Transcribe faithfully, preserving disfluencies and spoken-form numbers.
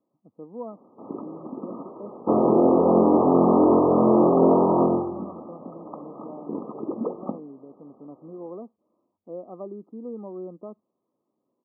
השבוע היא בעצם מתונת מירורלס, אבל היא כאילו עם אוריינטציה